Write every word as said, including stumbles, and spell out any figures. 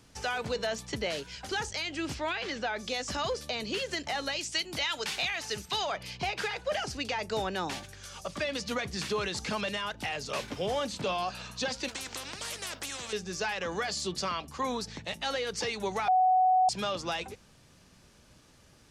Are with us today. Plus, Andrew Freund is our guest host, and he's in L A sitting down with Harrison Ford. Hey, Crack, what else we got going on? A famous director's daughter is coming out as a porn star. Justin Bieber might not be over his desire to wrestle Tom Cruise, and L A will tell you what Rob smells like.